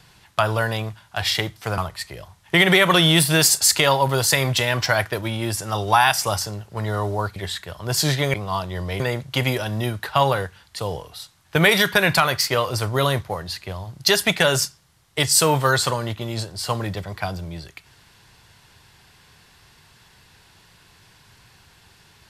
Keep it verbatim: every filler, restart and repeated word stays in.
by learning a shape for the harmonic scale. You're going to be able to use this scale over the same jam track that we used in the last lesson when you were working your scale. And this is going to be on your major. They give you a new color to solos. The major pentatonic scale is a really important scale just because it's so versatile and you can use it in so many different kinds of music.